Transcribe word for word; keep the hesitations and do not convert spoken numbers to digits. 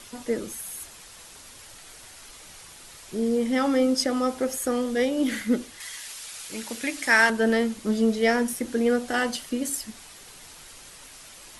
Deus. E realmente é uma profissão bem, bem complicada, né? Hoje em dia a disciplina tá difícil.